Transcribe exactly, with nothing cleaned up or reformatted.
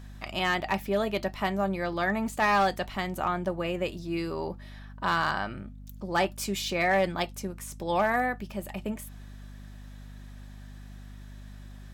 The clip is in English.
And I feel like it depends on your learning style. It depends on the way that you um, like to share and like to explore, because I think